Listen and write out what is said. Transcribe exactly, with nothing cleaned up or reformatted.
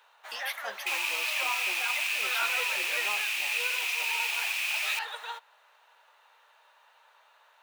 Each country was to appoint two commissioners who were not national assembly.